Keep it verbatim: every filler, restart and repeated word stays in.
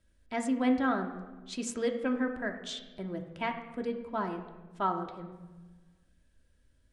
As he went on, she slid from her perch and with cat-footed quiet followed him.